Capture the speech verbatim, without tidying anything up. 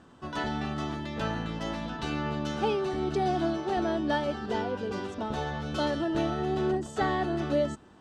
Hey, we're gentlewomen, light, lively and small, but when we're in the saddle, we're